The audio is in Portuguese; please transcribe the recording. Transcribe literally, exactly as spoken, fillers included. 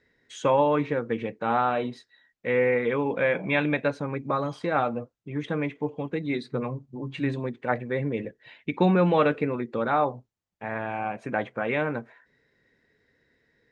soja, vegetais. É, eu, é, minha alimentação é muito balanceada, justamente por conta disso, que eu não utilizo muito carne vermelha. E como eu moro aqui no litoral, é, cidade praiana,